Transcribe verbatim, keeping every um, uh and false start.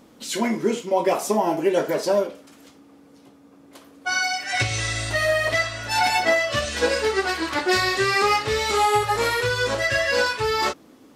qui soigne juste mon garçon André Lecosseur.